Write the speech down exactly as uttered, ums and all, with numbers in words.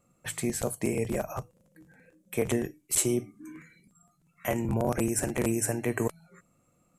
Industries of the area are cattle, sheep and more recently tourism.